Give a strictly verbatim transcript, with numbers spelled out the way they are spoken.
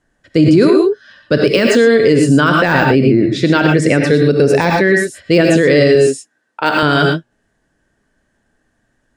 They do, but the answer is not that. They should not have just answered with those actors. The answer is, uh-uh.